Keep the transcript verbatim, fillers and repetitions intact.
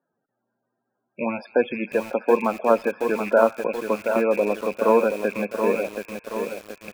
Una specie di piattaforma quasi a fior d'acqua sorgeva dalla sua prora e permetteva